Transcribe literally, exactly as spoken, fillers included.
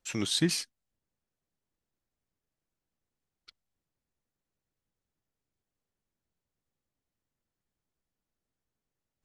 siz?